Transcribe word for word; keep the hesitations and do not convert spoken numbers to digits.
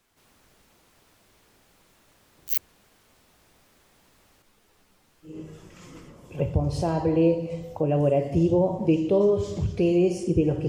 responsable, colaborativo de todos ustedes y de los que